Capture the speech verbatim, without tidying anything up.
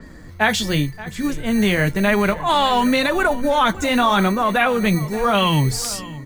Actually, if he was in there, then I would have... Oh, man, I would have walked in on him. Oh, that would have been gross.